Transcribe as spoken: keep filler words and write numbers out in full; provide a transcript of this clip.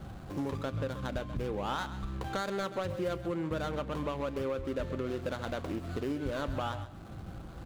murka terhadap dewa, karena Pasya pun beranggapan bahwa dewa tidak peduli terhadap istrinya. Bah